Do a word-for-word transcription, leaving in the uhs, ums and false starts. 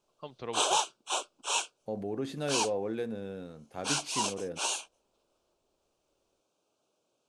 한번 들어볼까? 어, 모르시나요가 원래는 다비치 노래.